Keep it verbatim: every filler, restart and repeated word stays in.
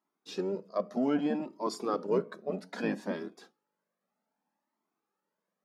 Apulien, Osnabrück und Krefeld.